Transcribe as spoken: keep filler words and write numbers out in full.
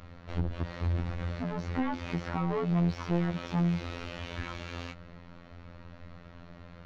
Раскраски с холодным сердцем.